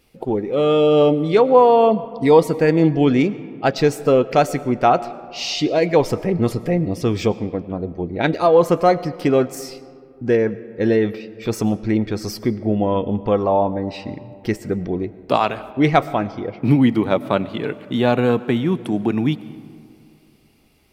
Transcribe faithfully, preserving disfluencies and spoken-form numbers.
Eu, eu o să termin Bully, acest clasic uitat, și eu o să termin, nu o să termin, o să joc în continuare Bully. O să trag chiloți de elevi și o să mă plimb și o să scuip gumă în păr la oameni și chestii de Bully. Tare. We have fun here. We do have fun here. Iar pe YouTube, în week